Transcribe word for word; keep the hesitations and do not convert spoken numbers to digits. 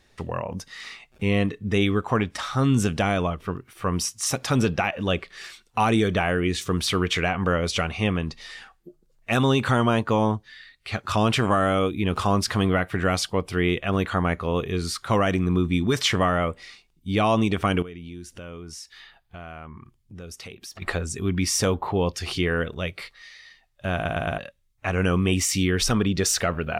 world. And they recorded tons of dialogue from, from tons of di- like audio diaries from Sir Richard Attenborough as John Hammond. Emily Carmichael, Colin Trevorrow, you know, Colin's coming back for Jurassic World three. Emily Carmichael is co-writing the movie with Trevorrow. Y'all need to find a way to use those um, those tapes, because it would be so cool to hear, like, uh, I don't know, Macy or somebody discover that.